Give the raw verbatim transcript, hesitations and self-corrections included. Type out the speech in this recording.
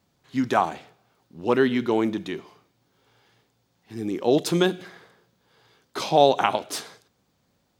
You die. What are you going to do? And then the ultimate call out